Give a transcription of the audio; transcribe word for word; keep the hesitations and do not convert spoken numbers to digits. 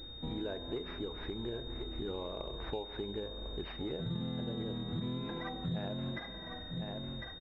E like this, your finger, your forefinger is here, and then you have F, F,